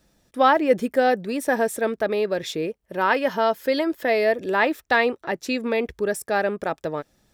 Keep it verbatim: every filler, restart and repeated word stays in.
द्व्यधिक द्विसहस्रं तमे वर्षे रायः फिल्म् फेयर् लैफ् टैम् अचीव्मेण्ट् पुरस्कारं प्राप्तवान्।